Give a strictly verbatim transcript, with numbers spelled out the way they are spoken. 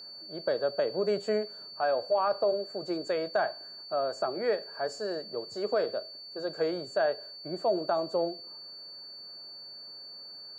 以北的北部地区，还有花东附近这一带，呃，赏月还是有机会的，就是可以在鱼凤当中